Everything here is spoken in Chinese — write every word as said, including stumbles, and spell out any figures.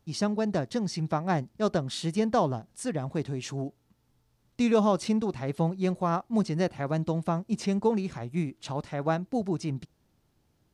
以相关的振兴方案要等时间到了，自然会推出。第六号轻度台风烟花目前在台湾东方一千公里海域朝台湾步步进逼。